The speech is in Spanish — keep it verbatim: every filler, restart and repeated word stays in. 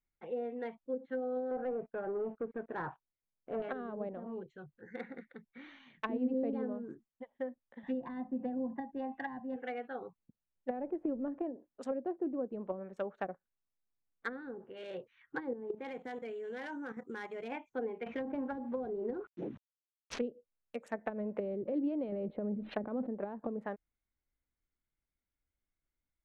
Eh, no escucho reggaetón ni escucho trap. Eh, no Ah, me gusta bueno, mucho. ahí Mira, diferimos. mm, sí, ah, si te gusta a ti el trap y el reggaetón. La verdad que sí, más que sobre todo este último tiempo me empezó a gustar. Ah, ok. Bueno, interesante. Y uno de los ma- mayores exponentes creo que es Bad Bunny, ¿no? Sí, exactamente. Él, él viene, de hecho, mis- sacamos entradas con mis amigos.